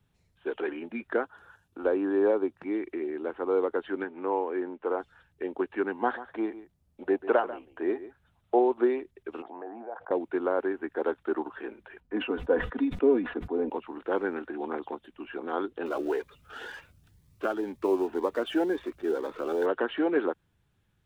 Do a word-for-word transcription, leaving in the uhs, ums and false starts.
se reivindica la idea de que eh, la sala de vacaciones no entra en cuestiones más que de trámite o de medidas cautelares de carácter urgente. Eso está escrito y se pueden consultar en el Tribunal Constitucional en la web. Salen todos de vacaciones, se queda la sala de vacaciones, la